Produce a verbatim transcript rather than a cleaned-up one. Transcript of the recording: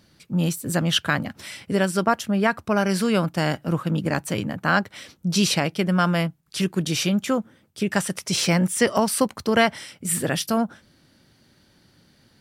miejsc zamieszkania. I teraz zobaczmy, jak polaryzują te ruchy migracyjne, tak? Dzisiaj, kiedy mamy kilkudziesięciu, kilkaset tysięcy osób, które zresztą